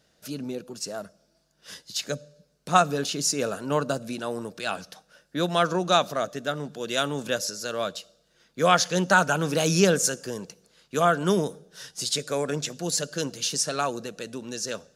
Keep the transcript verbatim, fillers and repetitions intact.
Fir miercuri seara. Zice că Pavel și Sila n-au dat vina unul pe altul. Eu m-aș ruga, frate, dar nu pot, ea nu vrea să se roage. Eu aș cânta, dar nu vrea el să cânte. Eu aș, nu, zice că au început să cânte și să laude pe Dumnezeu.